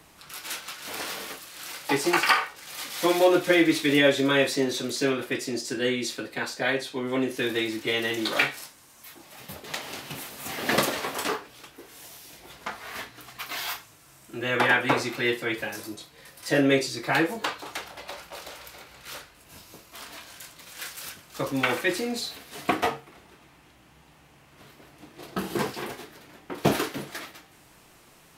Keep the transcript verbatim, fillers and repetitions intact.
Fittings. From one of the previous videos you may have seen some similar fittings to these for the Cascades. We'll be running through these again anyway. And there we have the Easy Clear three thousand. ten metres of cable. A couple more fittings.